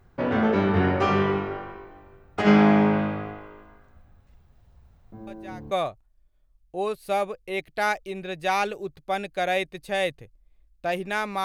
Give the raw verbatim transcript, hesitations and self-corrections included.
जा कऽ ओ सब एकटा इन्द्रजाल उत्पन्न करैत छथि, तहिना